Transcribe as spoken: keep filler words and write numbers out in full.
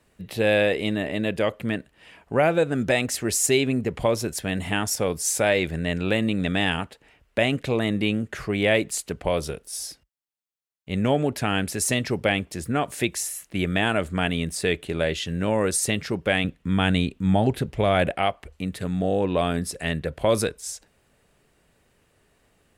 uh, in a, in a document, rather than banks receiving deposits when households save and then lending them out, bank lending creates deposits. In normal times, the central bank does not fix the amount of money in circulation, nor is central bank money multiplied up into more loans and deposits.